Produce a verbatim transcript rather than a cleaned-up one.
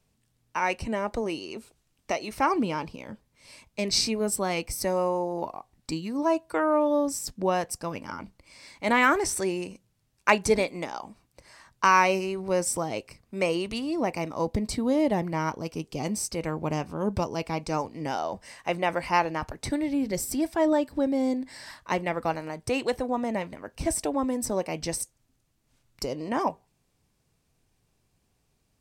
I cannot believe that you found me on here. And she was like, so do you like girls? What's going on? And I honestly, I didn't know. I was like, maybe, like, I'm open to it. I'm not, like, against it or whatever, but, like, I don't know. I've never had an opportunity to see if I like women. I've never gone on a date with a woman. I've never kissed a woman. So, like, I just didn't know.